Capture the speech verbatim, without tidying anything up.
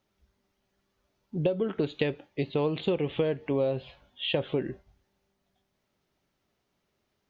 Double two-step is also referred to as shuffle.